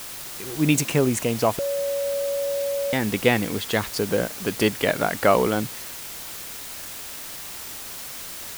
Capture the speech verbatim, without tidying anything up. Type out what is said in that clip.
we need to kill these games off. And again, it was Jata that, that did get that goal, and